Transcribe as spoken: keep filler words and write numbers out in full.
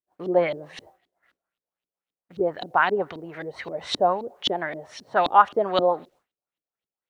lived with a body of believers who are so generous. So often we'll